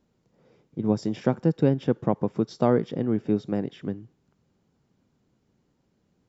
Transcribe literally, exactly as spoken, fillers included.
it was instructed to ensure proper food storage and refuse management